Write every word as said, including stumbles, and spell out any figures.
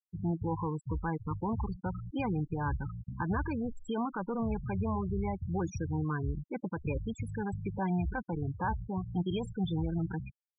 неплохо выступает на конкурсах и олимпиадах. Однако есть темы, которым необходимо уделять больше внимания. Это патриотическое воспитание, профориентация, интерес к инженерным профессиям.